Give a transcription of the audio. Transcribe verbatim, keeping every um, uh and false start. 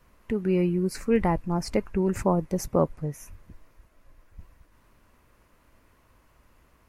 to be a useful diagnostic tool for this purpose.